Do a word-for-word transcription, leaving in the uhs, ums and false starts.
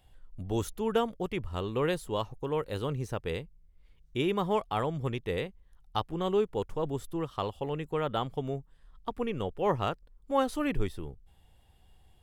বস্তুৰ দাম অতি ভালদৰে চোৱাসকলৰ এজন হিচাপে, এই মাহৰ আৰম্ভণিতে আপোনালৈ পঠোৱা বস্তুৰ সালসলনি কৰা দামসমূহ আপুনি নপঢ়াত মই আচৰিত হৈছোঁ।